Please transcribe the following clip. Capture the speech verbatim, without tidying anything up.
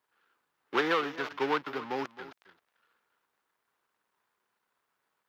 Well, you just go into the motions.